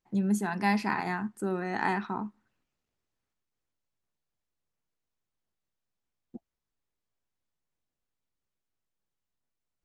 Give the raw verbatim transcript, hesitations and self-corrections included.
你们喜欢干啥呀？作为爱好？